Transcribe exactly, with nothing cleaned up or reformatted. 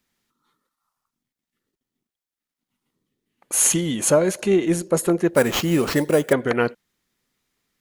Sí, sabes que es bastante parecido, siempre hay campeonatos.